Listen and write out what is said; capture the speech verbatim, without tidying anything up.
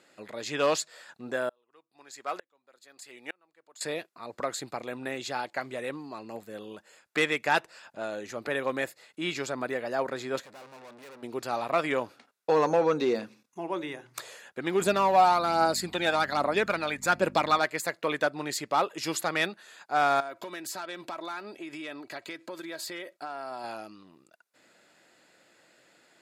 els regidors del grup municipal de Convergència i Unió, nom que potser al pròxim Parlem-ne ja canviarem, el nou del P D C A T, eh, Joan Pere Gómez i Josep Maria Gallau, regidors. Què tal? Molt bon dia, benvinguts a la ràdio. Hola, molt bon dia. Molt bon dia. Benvinguts de nou a la sintonia de la Cala Ràdio per analitzar, per parlar d'aquesta actualitat municipal. Justament eh, començàvem parlant i dient que aquest podria ser... Eh,